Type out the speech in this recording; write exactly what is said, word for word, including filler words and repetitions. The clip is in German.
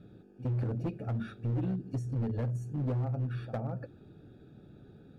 Die Kritik am Spiel ist in den letzten Jahren stark